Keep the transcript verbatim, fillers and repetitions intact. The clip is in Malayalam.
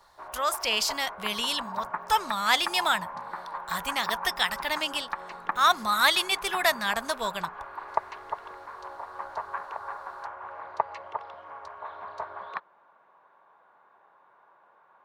മെട്രോ സ്റ്റേഷന് വെളിയിൽ മൊത്തം മാലിന്യമാണ്. അതിനകത്ത് കടക്കണമെങ്കിൽ ആ മാലിന്യത്തിലൂടെ നടന്നു പോകണം.